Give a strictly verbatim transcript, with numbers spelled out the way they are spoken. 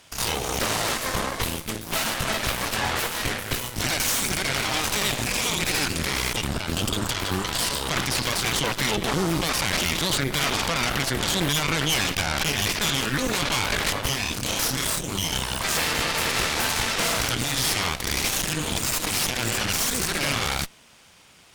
Participación sorteo por un pasaje y dos entradas para la presentación de La Revuelta en el estadio Luna Park el dos de junio. También sábado, los que serán a las seis de la